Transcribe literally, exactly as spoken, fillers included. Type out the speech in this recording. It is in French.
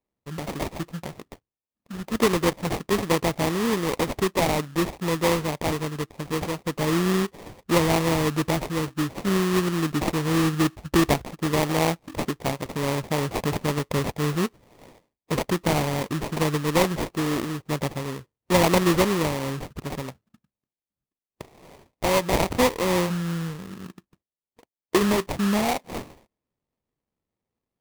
Du coup, tes médias principaux, c'est dans ta famille, mais est-ce que tu as d'autres modèles, genre par exemple des professeurs que tu as eu, ou alors euh, des personnages de films, des séries, des poupées particulièrement, parce que tu as continué à faire aussi question avec ton projet. Est-ce que tu as eu ce genre de modèle ou c'était uniquement ta famille? Ou alors même les amis, euh, c'était récemment. Euh, bah, après, euh, honnêtement,